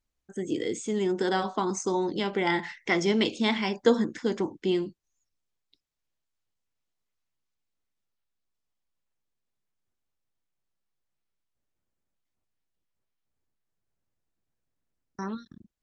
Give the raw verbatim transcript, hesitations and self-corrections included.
自己的心灵得到放松，要不然感觉每天还都很特种兵。啊。